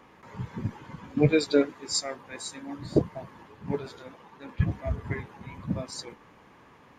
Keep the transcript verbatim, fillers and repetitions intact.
Botesdale is served by Simmons of Botesdale Limited Country Link bus service.